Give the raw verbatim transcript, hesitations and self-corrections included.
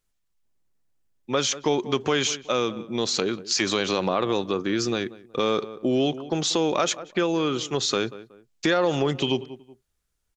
Mas co- depois, ah, não sei, decisões da Marvel, da Disney, ah, o Hulk começou. Acho que eles, não sei, tiraram muito do,